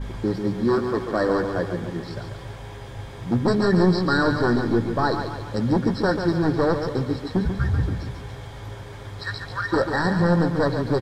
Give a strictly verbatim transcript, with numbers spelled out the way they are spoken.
is a year for prioritizing yourself. Begin your new smile journey with Bite, and you can start seeing results in just two weeks. Just order your at-home and presentation.